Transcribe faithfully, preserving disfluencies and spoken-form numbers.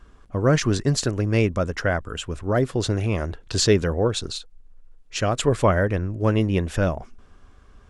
A rush was instantly made by the trappers, with rifles in hand, to save their horses. Shots were fired and one Indian fell.